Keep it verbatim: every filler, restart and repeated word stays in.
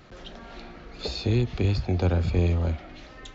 все песни дорофеевой